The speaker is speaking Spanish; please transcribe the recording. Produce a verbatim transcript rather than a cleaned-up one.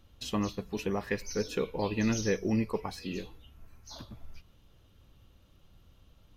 son los de fuselaje estrecho o aviones de único pasillo.